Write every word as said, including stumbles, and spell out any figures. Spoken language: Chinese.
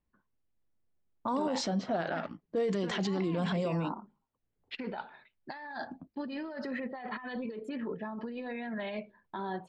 哦，对，想起来了，对对，对，他这个理论大概是很有名。这样。是的，那布迪厄就是在他的这个基础上，布迪厄认为，呃，